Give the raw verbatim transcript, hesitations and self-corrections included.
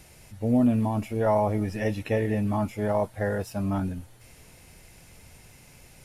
Born in Montreal, he was educated in Montreal, Paris and London.